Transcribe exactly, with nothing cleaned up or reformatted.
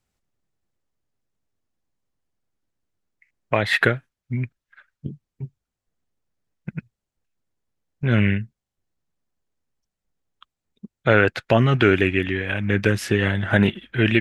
Başka? Hmm, evet bana da öyle geliyor ya nedense yani hani öyle